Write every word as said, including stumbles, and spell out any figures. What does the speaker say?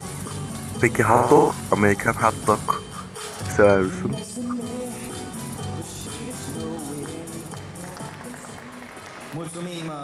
Peki hot dog, Amerikan hot dog sever misin?